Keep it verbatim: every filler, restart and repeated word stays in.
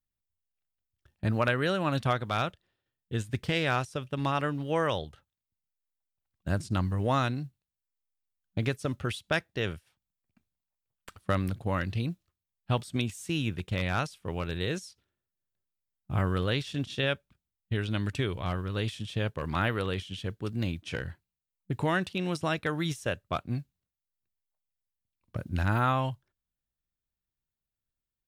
And what I really want to talk about is the chaos of the modern world. That's number one. I get some perspective from the quarantine. Helps me see the chaos for what it is. Our relationship, here's number two, our relationship or my relationship with nature. The quarantine was like a reset button. But now